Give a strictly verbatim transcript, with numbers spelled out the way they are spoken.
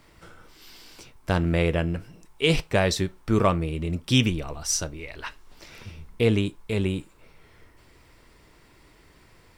tämän meidän ehkäisypyramiidin kivijalassa vielä. Eli, eli